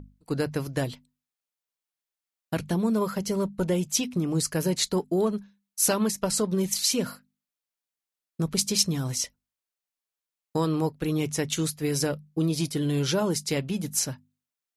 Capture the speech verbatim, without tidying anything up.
куда-то вдаль. Артамонова хотела подойти к нему и сказать, что он самый способный из всех, но постеснялась. Он мог принять сочувствие за унизительную жалость и обидеться,